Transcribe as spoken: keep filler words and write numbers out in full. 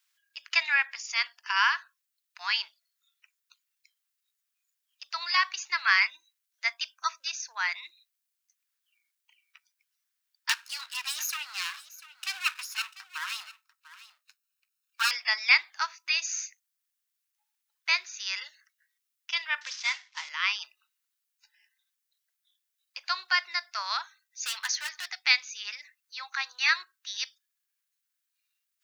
It can represent a point. Itong lapis naman, the tip of this one, at yung eraser niya, can represent a point. While the length of this pencil can represent a line. Itong pad na to, same as well to the pencil, yung kanyang tip